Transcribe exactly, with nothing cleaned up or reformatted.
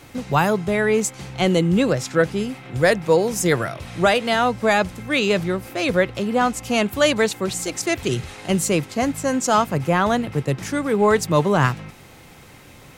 wild berries, and the newest rookie, Red Bull Zero. Right now, grab three of your favorite eight ounce can flavors for six dollars and fifty cents and save ten cents off a gallon with the True Rewards mobile app.